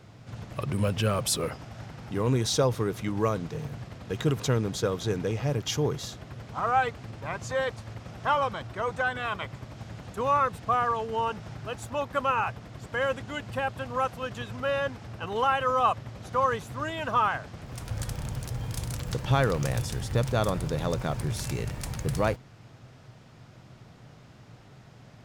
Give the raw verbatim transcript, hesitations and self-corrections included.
I'll do my job, sir. You're only a selfer if you run, Dan. They could have turned themselves in. They had a choice. All right, that's it. Element, go dynamic. To arms, Pyro One. Let's smoke them out. Spare the good Captain Rutledge's men and light her up. Stories three and higher. The Pyromancer stepped out onto the helicopter's skid. The bright